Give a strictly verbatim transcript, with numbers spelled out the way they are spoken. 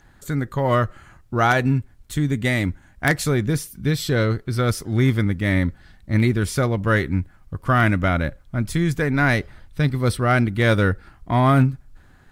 in the car riding to the game. Actually, this this show is us leaving the game and either celebrating or crying about it. On Tuesday night, think of us riding together on